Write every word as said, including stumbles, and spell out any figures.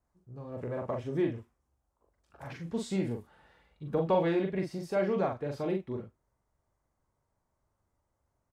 na primeira parte do vídeo? Acho impossível. Então talvez ele precise se ajudar, ter essa leitura.